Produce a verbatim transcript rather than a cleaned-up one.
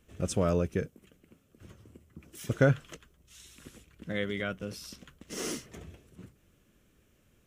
That's why I like it. Okay. Okay, we got this.